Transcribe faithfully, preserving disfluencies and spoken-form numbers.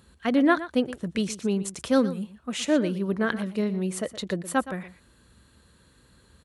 I do not think the beast means to kill me, or surely he would not have given me such a good supper.